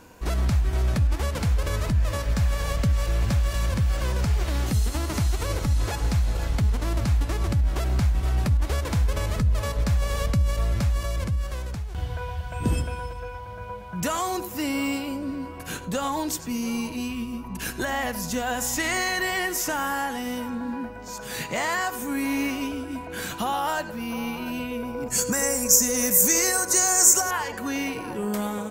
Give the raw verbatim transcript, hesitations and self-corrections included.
Don't think, don't speak, let's just sit in silence. Every heartbeat makes it feel just like we run.